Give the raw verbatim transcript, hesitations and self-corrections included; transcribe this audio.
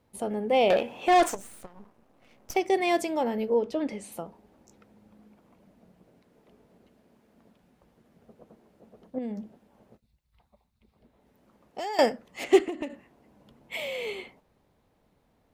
있었는데 헤어졌어. 최근에 헤어진 건 아니고 좀 됐어. 응. 응.